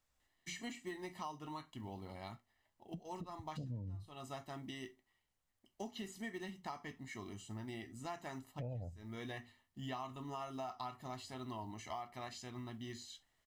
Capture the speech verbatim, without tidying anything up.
Düşmüş birini kaldırmak gibi oluyor ya. O- Oradan başladıktan Hmm. sonra zaten bir o kesime bile hitap etmiş oluyorsun. Hani zaten Evet. fakirsin. Böyle yardımlarla arkadaşların olmuş. O arkadaşlarınla bir